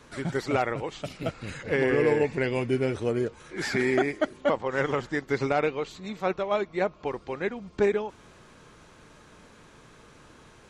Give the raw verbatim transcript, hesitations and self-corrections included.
dientes largos. eh, Monólogo pregón, dientes jodido. Sí, para poner los dientes largos. Y faltaba ya por poner un pero